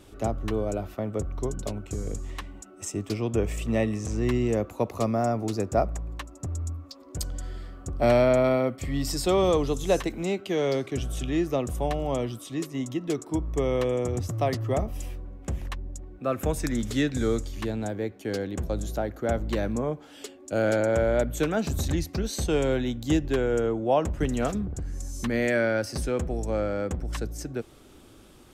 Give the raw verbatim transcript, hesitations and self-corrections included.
étape là, à la fin de votre couple. Donc, euh, essayez toujours de finaliser euh, proprement vos étapes. Euh, puis c'est ça, aujourd'hui la technique euh, que j'utilise, dans le fond, euh, j'utilise des guides de coupe euh, StyleCraft. Dans le fond, c'est les guides là, qui viennent avec euh, les produits StyleCraft Gamma. Euh, habituellement, j'utilise plus euh, les guides euh, Wall Premium, mais euh, c'est ça pour, euh, pour ce type de...